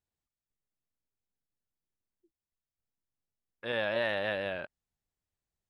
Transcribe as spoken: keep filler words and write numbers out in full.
É, é, é, é.